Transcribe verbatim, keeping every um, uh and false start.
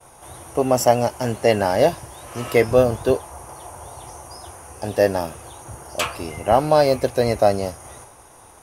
pemasangan antena ya. Ini kabel untuk antena. Oke, ramai yang tertanya-tanya.